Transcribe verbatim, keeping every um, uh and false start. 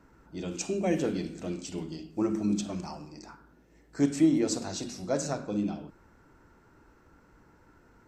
이런 총괄적인 그런 기록이 오늘 본문처럼 나옵니다. 그 뒤에 이어서 다시 두 가지 사건이 나옵니다.